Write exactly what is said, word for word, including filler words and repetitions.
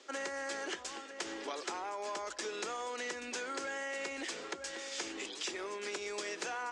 While I walk alone in the rain, and kill me without